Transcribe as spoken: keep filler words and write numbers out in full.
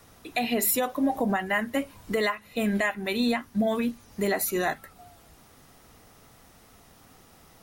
Ejerció como comandante de la Gendarmería Móvil de la ciudad.